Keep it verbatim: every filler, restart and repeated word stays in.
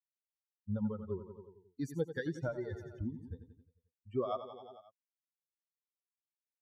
number دو، اس میں کئی سارے ایسے ٹولز ہیں جو آپ